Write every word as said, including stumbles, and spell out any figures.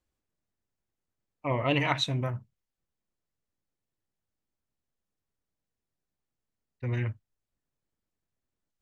اه، انهي احسن بقى؟ تمام.